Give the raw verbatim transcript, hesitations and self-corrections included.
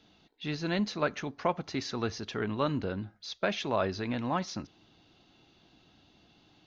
She is an intellectual property solicitor in London, specialising in licensing.